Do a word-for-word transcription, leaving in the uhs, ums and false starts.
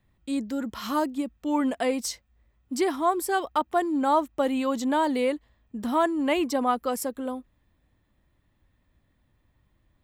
ई दुर्भाग्यपूर्ण अछि जे हमसभ अपन नव परियोजना लेल धन नहि जमा कऽ सकलहुँ।